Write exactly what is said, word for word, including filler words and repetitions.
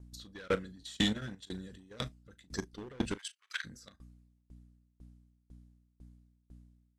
studiare medicina, ingegneria, architettura e giurisprudenza.